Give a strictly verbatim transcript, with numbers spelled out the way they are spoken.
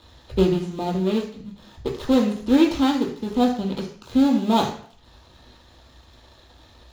baby's moderation. But twins three times its testosterone is too much.